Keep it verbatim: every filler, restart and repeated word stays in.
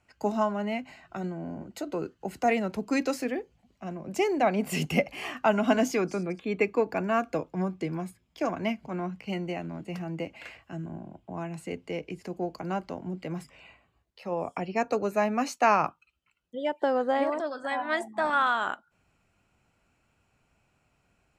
後半はね、あのちょっとお二人の得意とするあのジェンダーについてあの話をどんどん聞いていこうかなと思っています。今日はねこの辺であの前半であの終わらせていとこうかなと思ってます。今日はありがとうございました。ありがとうございました。